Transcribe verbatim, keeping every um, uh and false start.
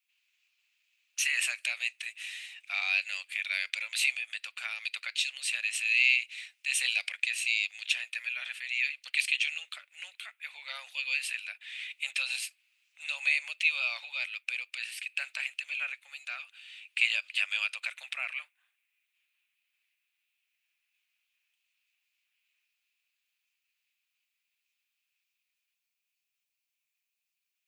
Sí, exactamente. Ah, no, qué rabia, pero sí me, me toca, me toca chismosear ese de, de Zelda porque sí, mucha gente me lo ha referido y porque es que yo nunca, nunca he jugado un juego de Zelda. Entonces, no me he motivado a jugarlo, pero pues es que tanta gente me lo ha recomendado que ya, ya me va a tocar comprarlo.